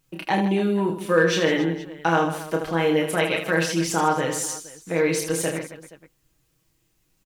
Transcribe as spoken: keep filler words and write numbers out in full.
a new version of the plane. It's like at first he saw this very specific